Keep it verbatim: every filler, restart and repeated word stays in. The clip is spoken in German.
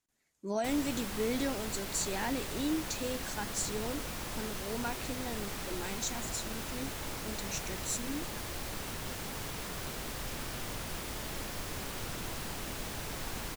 Wollen wir die Bildung und soziale Integration von Roma-Kindern mit Gemeinschaftsmitteln unterstützen?